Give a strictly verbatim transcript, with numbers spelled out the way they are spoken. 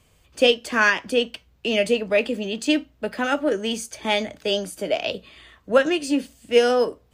Take time, take, you know, take a break if you need to, but come up with at least ten things today. What makes you feel